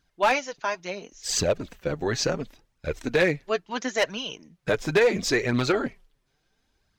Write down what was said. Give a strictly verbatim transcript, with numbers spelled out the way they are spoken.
Why is it five days? seventh, February seventh. That's the day. What What does that mean? That's the day in, say, in Missouri.